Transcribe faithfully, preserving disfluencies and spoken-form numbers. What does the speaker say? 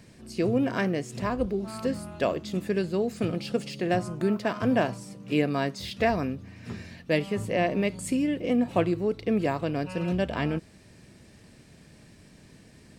Redaktion eines Tagebuchs des deutschen Philosophen und Schriftstellers Günther Anders, ehemals Stern, welches er im Exil in Hollywood im Jahre neunzehnhunderteinundfünfzig